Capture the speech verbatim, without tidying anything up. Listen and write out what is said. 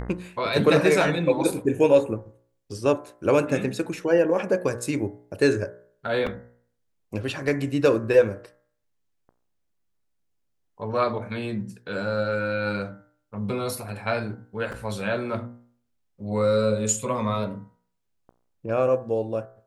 اه، انت انت كل حاجه هتزهق عندك منه موجوده في اصلا. التليفون اصلا. بالظبط، لو انت امم. هتمسكه شويه لوحدك وهتسيبه هتزهق. ايوه. مفيش حاجات جديده قدامك. والله يا ابو حميد، آه ربنا يصلح الحال ويحفظ عيالنا ويسترها معانا. يا رب والله.